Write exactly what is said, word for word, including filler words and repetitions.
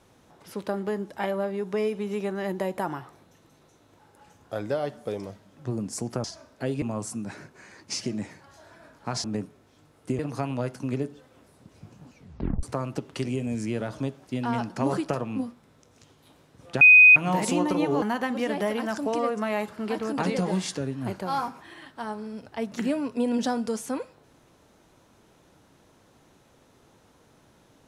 Султанбент I love you baby деген әнді айтама? Әлде айтпайма? Бүгін Султан Айгерім алысында кішкене Ашынбент Дерім ханымға айтқым келеді. Танытып келгеніңізге рахмет. Енді мен талаптарым жаңа осып отыр ғой. Надан бері Дарина қоймай айтқым келіп отыр. Айта қойшы, Дарина. Айгерім менің жан досым.